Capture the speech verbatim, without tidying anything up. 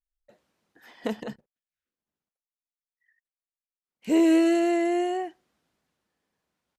へえ。